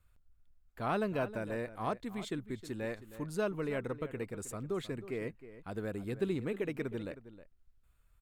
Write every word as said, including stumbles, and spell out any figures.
காலங்காத்தால artificial பிட்ச்ல futsal விளையாடுறப்ப கிடைக்கிற சந்தோஷம் இருக்கே, அது வேற எதுலயுமே கிடைக்கறதில்ல.